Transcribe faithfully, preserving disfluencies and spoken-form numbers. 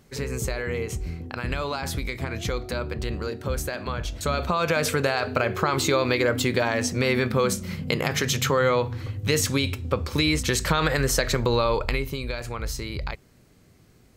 Thursdays and Saturdays, and I know last week I kind of choked up and didn't really post that much, so I apologize for that, but I promise you I'll make it up to you guys. May even post an extra tutorial this week, but please just comment in the section below anything you guys want to see. I